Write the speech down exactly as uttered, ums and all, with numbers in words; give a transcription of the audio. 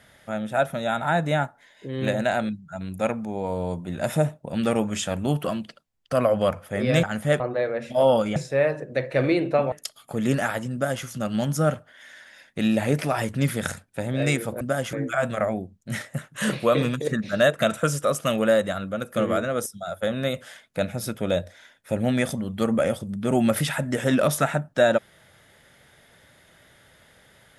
مش عارف يعني، عادي يعني. امم. لقيناه قام قام ضربه بالقفا، وقام ضربه بالشلوط، وقام طلعوا بره، فاهمني يا يعني، فاهم. الله يا باشا. اه يا يعني. ساتر، ده الكمين طبعا. كلنا قاعدين بقى شفنا المنظر، اللي هيطلع هيتنفخ، فاهمني. ايوه. فكنت بقى اشوف ايوه. قاعد مرعوب. وامي ماشي، البنات كانت حصه اصلا ولاد، يعني البنات كانوا بعدنا، امم. بس ما فاهمني. كان حصه ولاد. فالمهم ياخد بالدور بقى، ياخد بالدور، وما فيش حد يحل اصلا حتى.